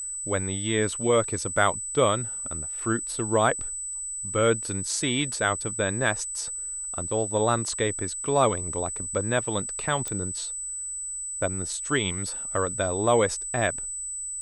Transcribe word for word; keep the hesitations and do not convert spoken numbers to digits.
When the year's work is about done, and the fruits are ripe, birds and seeds out of their nests, and all the landscape is glowing like a benevolent countenance, then the streams are at their lowest ebb,